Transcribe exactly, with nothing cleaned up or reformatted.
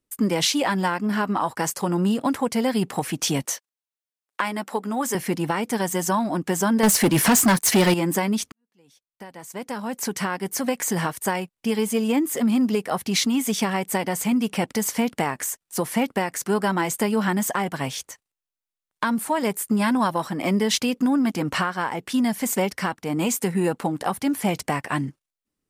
der Skianlagen haben auch Gastronomie und Hotellerie profitiert. Eine Prognose für die weitere Saison und besonders für die Fastnachtsferien sei nicht möglich, da das Wetter heutzutage zu wechselhaft sei. Die Resilienz im Hinblick auf die Schneesicherheit sei das Handicap des Feldbergs, so Feldbergs Bürgermeister Johannes Albrecht. Am vorletzten Januarwochenende steht nun mit dem Para-Alpine F I S-Weltcup der nächste Höhepunkt auf dem Feldberg an.